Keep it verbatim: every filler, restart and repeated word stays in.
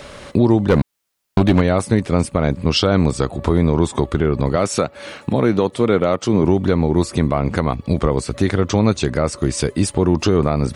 U rubljama nudimo jasnu i transparentnu šemu za kupovinu ruskog prirodnog gasa, moraju da otvore račun u rubljama u ruskim bankama. Upravo sa tih računa će gas koji se isporučuje u danas